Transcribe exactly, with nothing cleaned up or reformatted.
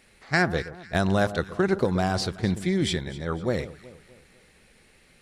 havoc and left a critical mass of confusion in their wake.